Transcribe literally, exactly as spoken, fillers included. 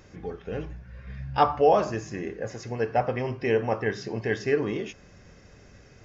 importante. Após esse, essa segunda etapa vem um, ter, uma terceiro, um terceiro eixo,